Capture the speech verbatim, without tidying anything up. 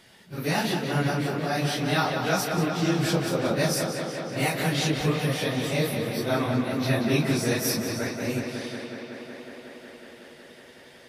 Bewertet man dann schon eigentlich, ja, das Produkt hier im Shop ist aber besser. Wer kann ich dem Produkthersteller nicht helfen? Ich habe sogar noch einen internen Link gesetzt und gesagt, ey,